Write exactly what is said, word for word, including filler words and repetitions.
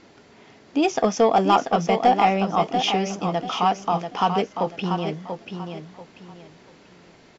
This also allowed a better airing of issues in the court of public opinion.